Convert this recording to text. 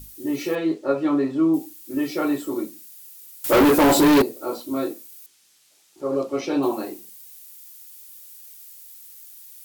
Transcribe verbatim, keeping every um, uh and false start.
les chiens avions les os, les chats les souris. Fallait penser à se mettre pour la prochaine en aide.